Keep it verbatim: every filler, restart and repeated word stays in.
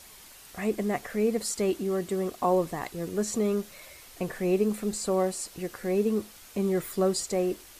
right? In that creative state, you are doing all of that. You're listening and creating from source. You're creating in your flow state